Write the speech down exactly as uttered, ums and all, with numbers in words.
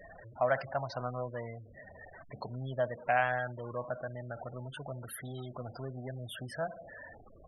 ahora que estamos hablando de, de comida, de pan, de Europa también, me acuerdo mucho cuando fui, cuando estuve viviendo en Suiza,